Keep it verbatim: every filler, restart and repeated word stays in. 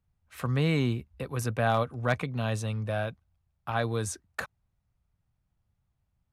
For me, it was about recognizing that I was